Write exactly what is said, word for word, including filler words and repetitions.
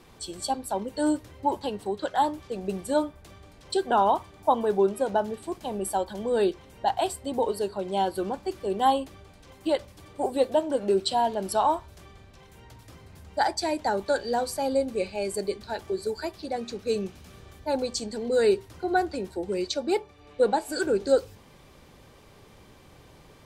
chín trăm sáu mươi tư, ngụ thành phố Thuận An, tỉnh Bình Dương. Trước đó, khoảng mười bốn giờ ba mươi phút ngày mười sáu tháng mười, bà X đi bộ rời khỏi nhà rồi mất tích tới nay. Hiện, vụ việc đang được điều tra làm rõ. Gã trai táo tợn lao xe lên vỉa hè giật điện thoại của du khách khi đang chụp hình. Ngày mười chín tháng mười, Công an thành phố Huế cho biết vừa bắt giữ đối tượng.